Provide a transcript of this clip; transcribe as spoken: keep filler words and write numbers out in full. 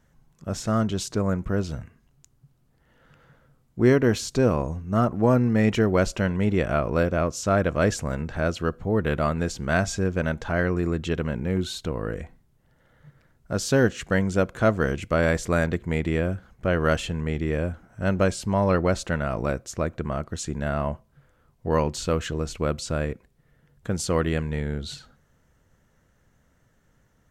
Assange is still in prison. Weirder still, not one major Western media outlet outside of Iceland has reported on this massive and entirely legitimate news story. A search brings up coverage by Icelandic media, by Russian media, and by smaller Western outlets like Democracy Now!, World Socialist Website, Consortium News.